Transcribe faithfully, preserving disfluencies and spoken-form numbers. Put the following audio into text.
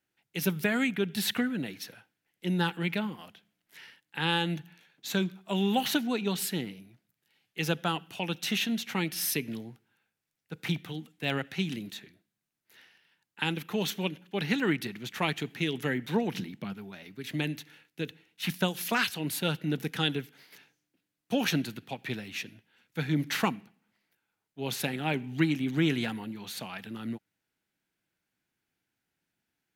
is a very good discriminator in that regard. And so a lot of what you're seeing is about politicians trying to signal the people they're appealing to. And of course, what, what Hillary did was try to appeal very broadly, by the way, which meant that she fell flat on certain of the kind of portions of the population for whom Trump was saying, I really, really am on your side, and I'm not.